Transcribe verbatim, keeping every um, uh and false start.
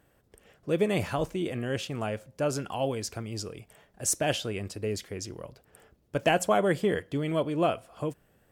Living a healthy and nourishing life doesn't always come easily, especially in today's crazy world. But that's why we're here, doing what we love. Hope